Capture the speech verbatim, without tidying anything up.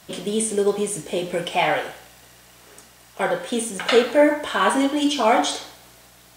These little pieces of paper carry. Are the pieces of paper positively charged?